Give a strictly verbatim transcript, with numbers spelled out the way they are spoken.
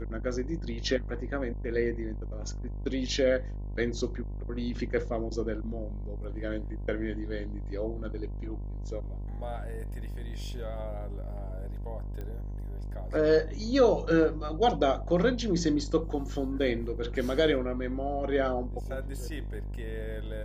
per una casa editrice, praticamente lei è diventata la scrittrice penso più prolifica e famosa del mondo, praticamente in termini di vendite, o una delle più, insomma. Ma eh, ti riferisci a, a Harry Potter nel caso? Eh, io, eh, guarda, correggimi se mi sto confondendo, perché magari ho una memoria un po'... Sa di sì, perché le...